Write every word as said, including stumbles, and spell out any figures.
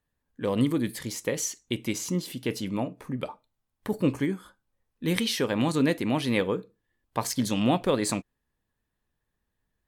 Leur niveau de tristesse était significativement plus bas. Pour conclure, les riches seraient moins honnêtes et moins généreux parce qu'ils ont moins peur des sanctions.